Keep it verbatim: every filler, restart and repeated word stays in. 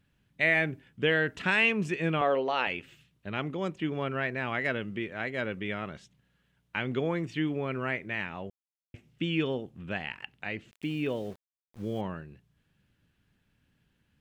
And there are times in our life, and I'm going through one right now. I gotta be, I gotta be honest. I'm going through one right now. I feel that. I feel worn.